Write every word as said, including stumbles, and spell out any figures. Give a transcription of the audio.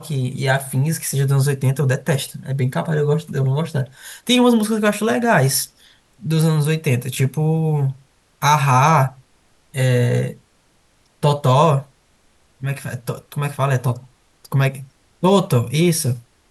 e afins, que seja dos anos oitenta eu detesto. É bem capaz de eu, gosto, de eu não gostar. Tem umas músicas que eu acho legais dos anos oitenta tipo A-ha, é, Totó, como é que, fa- to- como é que fala? É to, como é que... Toto, isso.